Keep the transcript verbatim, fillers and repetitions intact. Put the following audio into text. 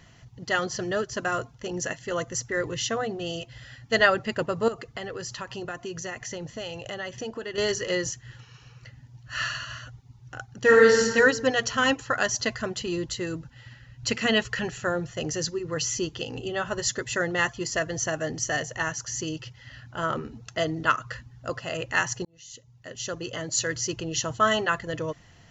down some notes about things I feel like the Spirit was showing me, then I would pick up a book and it was talking about the exact same thing. And I think what it is is there's there has been a time for us to come to YouTube to kind of confirm things as we were seeking. You know how the scripture in Matthew seven seven says, ask, seek, um, and knock. Okay, ask and you sh shall be answered, seek and you shall find, knock on the door.